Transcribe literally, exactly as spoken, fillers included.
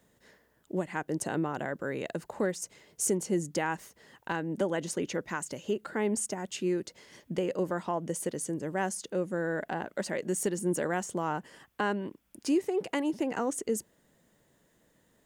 what happened to Ahmaud Arbery. Of course, since his death, um, the legislature passed a hate crime statute. They overhauled the citizen's arrest over, uh, or sorry, the citizen's arrest law. Um, do you think anything else is